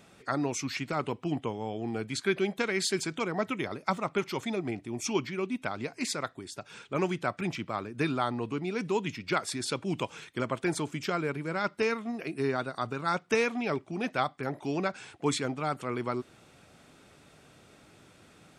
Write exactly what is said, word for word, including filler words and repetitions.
hanno suscitato appunto un discreto interesse, il settore amatoriale avrà perciò finalmente un suo Giro d'Italia e sarà questa la novità principale dell'anno duemiladodici. Già si è saputo che la partenza ufficiale arriverà a Terni, eh, avverrà a Terni, alcune tappe, Ancona, poi si andrà tra le Val